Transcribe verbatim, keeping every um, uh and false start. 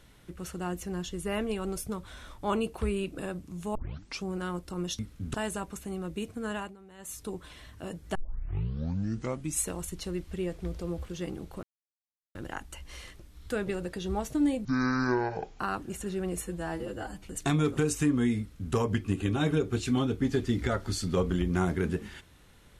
Poslodavci u našoj zemlji, odnosno oni koji vode računa o tome šta je zaposlenima bitno na radnom mestu, da, da bi se osjećali prijatno u tom okruženju u kojem rade. To je bilo, da kažem, osnovna ideja, a istraživanje se dalje odatle. Ajmo da predstavimo i dobitnike nagrade, pa ćemo onda pitati kako su dobili nagrade.